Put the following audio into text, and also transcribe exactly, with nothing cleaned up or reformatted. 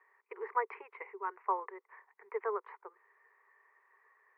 It was my teacher who unfolded and developed them.